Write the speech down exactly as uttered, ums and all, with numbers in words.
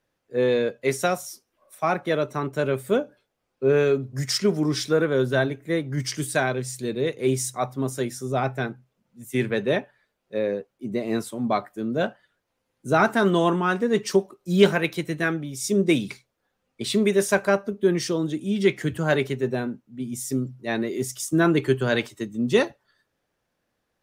e, esas fark yaratan tarafı e, güçlü vuruşları ve özellikle güçlü servisleri. Ace atma sayısı zaten zirvede. E, de en son baktığımda. Zaten normalde de çok iyi hareket eden bir isim değil. E şimdi bir de sakatlık dönüşü olunca iyice kötü hareket eden bir isim, yani eskisinden de kötü hareket edince